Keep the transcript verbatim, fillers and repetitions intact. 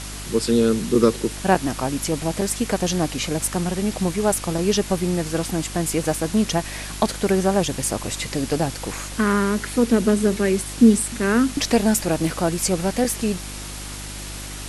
w ocenie dodatków. Radna Koalicji Obywatelskiej Katarzyna Kisielewska-Mardyniuk mówiła z kolei, że powinny wzrosnąć pensje zasadnicze, od których zależy wysokość tych dodatków. A kwota bazowa jest niska. czternastu radnych Koalicji Obywatelskiej